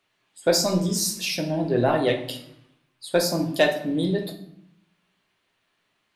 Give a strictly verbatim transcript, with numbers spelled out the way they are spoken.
soixante-dix chemin de l'Ariec, soixante-quatre mille Troux